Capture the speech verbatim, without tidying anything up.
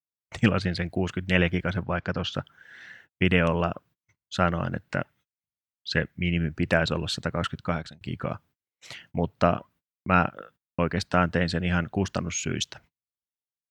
tilasin sen kuusikymmentäneljä gigasen vaikka tuossa videolla sanoin, että se minimi pitäisi olla sata kaksikymmentäkahdeksan gigaa, mutta mä oikeastaan tein sen ihan kustannussyistä.